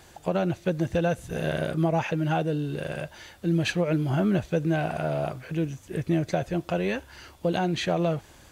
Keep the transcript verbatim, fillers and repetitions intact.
قرى نفذنا ثلاث مراحل من هذا المشروع المهم، نفذنا بحدود اثنين وثلاثين قرية، والآن إن شاء الله